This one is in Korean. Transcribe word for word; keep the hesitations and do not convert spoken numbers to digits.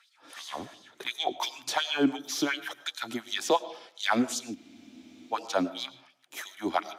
그리고 검찰 몫을 획득하기 위해서 양승 원장과 교류하라.